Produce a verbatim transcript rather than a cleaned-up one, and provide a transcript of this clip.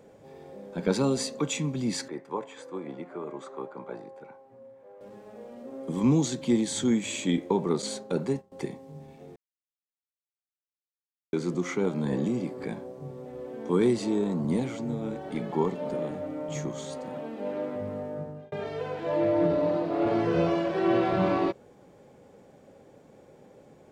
оказалась очень близкой творчеству великого русского композитора. В музыке, рисующей образ Одетты, задушевная лирика, поэзия нежного и гордого чувства.